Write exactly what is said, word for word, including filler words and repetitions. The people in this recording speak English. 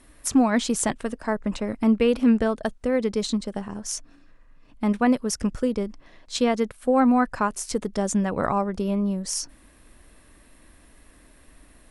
Once more she sent for the carpenter, and bade him build a third addition to the house. And when it was completed, she added four more cots to the dozen that were already in use.